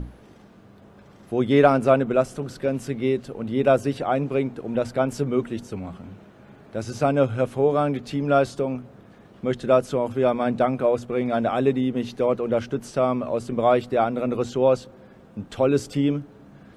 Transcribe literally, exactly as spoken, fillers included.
wo jeder an seine Belastungsgrenze geht und jeder sich einbringt, um das Ganze möglich zu machen. Das ist eine hervorragende Teamleistung. Ich möchte dazu auch wieder meinen Dank ausbringen an alle, die mich dort unterstützt haben aus dem Bereich der anderen Ressorts. Ein tolles Team.